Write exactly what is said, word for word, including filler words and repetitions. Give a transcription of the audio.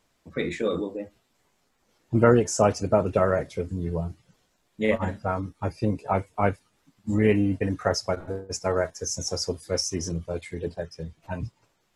I'm pretty sure it will be. I'm very excited about the director of the new one. Yeah, I've, um, I think I've I've really been impressed by this director since I saw the first season of uh, True Detective, and